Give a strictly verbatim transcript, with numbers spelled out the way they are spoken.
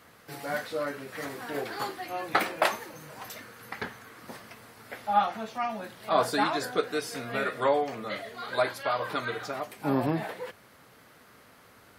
Backside and coming forward. Uh, what's wrong with Oh, so you just put this and let it roll and the light spot will come to the top? Mm-hmm.